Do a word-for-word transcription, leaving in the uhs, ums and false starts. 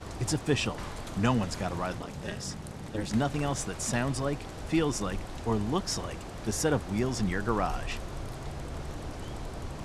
It's official. No one's got a ride like this. There's nothing else that sounds like, feels like, or looks like the set of wheels in your garage.